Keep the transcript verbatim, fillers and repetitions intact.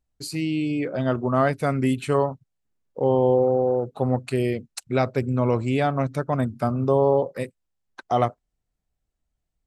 Si en alguna vez te han dicho o como que la tecnología no está conectando eh, a las